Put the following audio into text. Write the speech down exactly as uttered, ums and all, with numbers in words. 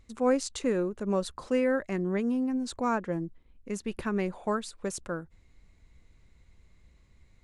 His voice, too, the most clear and ringing in the squadron, is become a hoarse whisper.